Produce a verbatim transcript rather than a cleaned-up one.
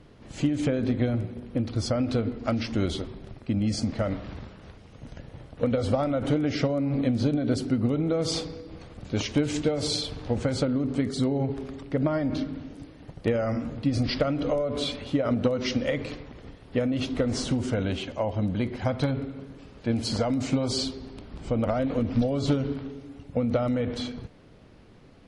vielfältige, interessante Anstöße genießen kann. Und das war natürlich schon im Sinne des Begründers, des Stifters, Professor Ludwig, so gemeint, der diesen Standort hier am Deutschen Eck ja nicht ganz zufällig auch im Blick hatte, den Zusammenfluss von Rhein und Mosel und damit